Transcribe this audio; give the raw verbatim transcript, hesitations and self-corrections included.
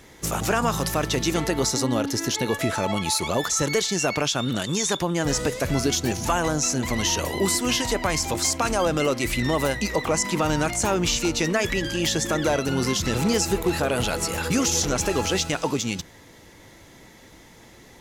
W ramach otwarcia dziewiątego sezonu artystycznego Filharmonii Suwałk serdecznie zapraszam na niezapomniany spektakl muzyczny Violence Symphony Show. Usłyszycie Państwo wspaniałe melodie filmowe i oklaskiwane na całym świecie najpiękniejsze standardy muzyczne w niezwykłych aranżacjach. Już trzynastego września o godzinie